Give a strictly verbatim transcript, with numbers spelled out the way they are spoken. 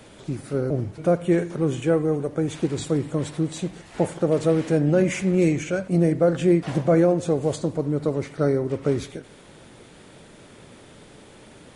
i w Unii. Takie rozdziały europejskie do swoich konstytucji powprowadzały te najsilniejsze i najbardziej dbające o własną podmiotowość kraje europejskie.